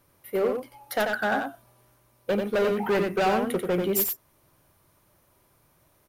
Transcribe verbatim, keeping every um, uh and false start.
Field, Tucker employed Greg Brown to produce